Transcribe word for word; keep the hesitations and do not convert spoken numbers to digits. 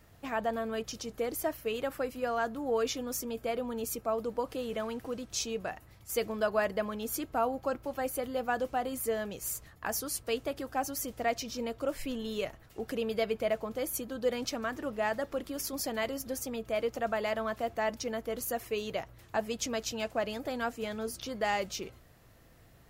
Na noite de terça-feira, foi violado hoje no cemitério municipal do Boqueirão, em Curitiba. Segundo a Guarda Municipal, o corpo vai ser levado para exames. A suspeita é que o caso se trate de necrofilia. O crime deve ter acontecido durante a madrugada porque os funcionários do cemitério trabalharam até tarde na terça-feira. A vítima tinha quarenta e nove anos de idade.